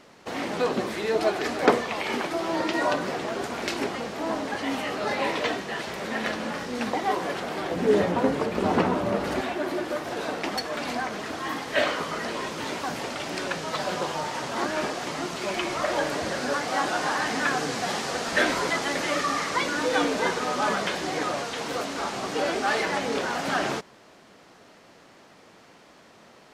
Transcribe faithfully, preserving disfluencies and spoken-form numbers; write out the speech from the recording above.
ビデオ撮影したい。